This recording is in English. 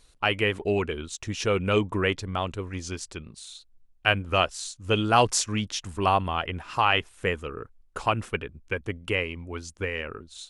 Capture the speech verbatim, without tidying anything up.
I gave orders to show no great amount of resistance, and thus the louts reached Vlamar in high feather, confident that the game was theirs.